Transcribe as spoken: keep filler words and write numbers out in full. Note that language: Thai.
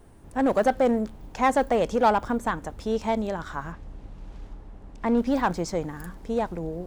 แล้วหนูก็จะเป็นแค่สเตจที่รอรับคำสั่งจากพี่แค่นี้เหรอคะอันนี้พี่ถามเฉยๆนะพี่อยากรู้